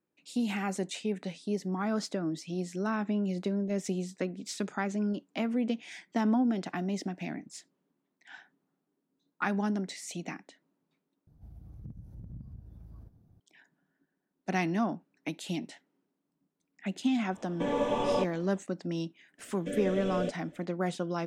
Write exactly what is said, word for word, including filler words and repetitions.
he has achieved his milestones. He's laughing, he's doing this, he's like surprising me every day. That moment, I miss my parents. I want them to see that. But I know I can't. I can't have them here live with me for a very long time, for the rest of life,